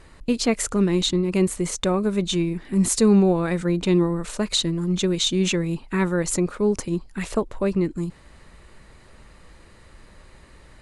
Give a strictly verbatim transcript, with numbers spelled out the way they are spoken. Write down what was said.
Each exclamation against this dog of a Jew, and still more every general reflection on Jewish usury, avarice and cruelty, I felt poignantly.